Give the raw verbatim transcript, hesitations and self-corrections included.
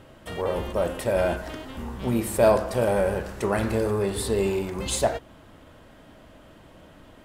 World, but uh, we felt uh, Durango is a receptor.